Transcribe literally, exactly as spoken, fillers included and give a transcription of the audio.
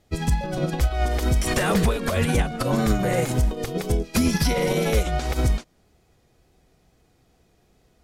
Stabwe kwa lia kombe D J